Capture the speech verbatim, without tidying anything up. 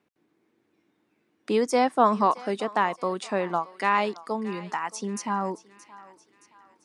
表姐放學去左大埔翠樂街公園打韆鞦